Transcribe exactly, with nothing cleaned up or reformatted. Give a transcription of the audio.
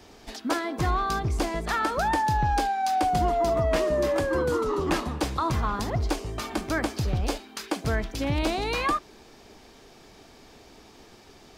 My dog says, ah, woo! Al-Hajj, birthday, birthday.